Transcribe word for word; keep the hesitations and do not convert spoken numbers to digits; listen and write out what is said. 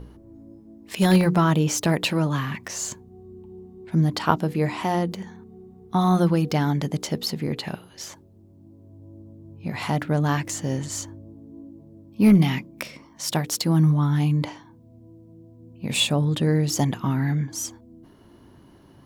Feel your body start to relax from the top of your head all the way down to the tips of your toes. Your head relaxes. Your neck starts to unwind. Your shoulders and arms.